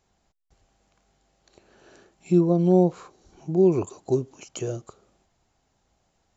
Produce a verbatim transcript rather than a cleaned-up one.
иванов боже какой пустяк